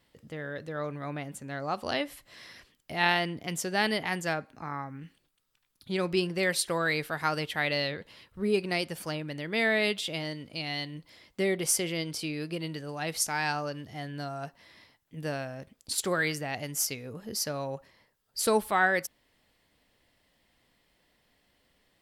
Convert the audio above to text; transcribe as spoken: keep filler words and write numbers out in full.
their their own romance in their love life. And and so then it ends up, um, you know, being their story for how they try to reignite the flame in their marriage, and and their decision to get into the lifestyle, and, and the the stories that ensue. So so far it's